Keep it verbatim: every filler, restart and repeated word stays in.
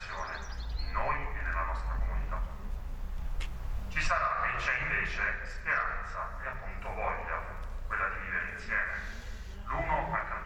noi e nella nostra comunità. Ci sarà e c'è invece speranza e appunto voglia, quella di vivere insieme, l'uno accanto